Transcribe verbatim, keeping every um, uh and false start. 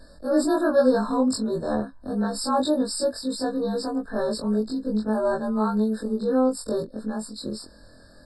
There was never really a home to me there, and my sojourn of six or seven years on the prairies only deepened my love and longing for the dear old state of Massachusetts.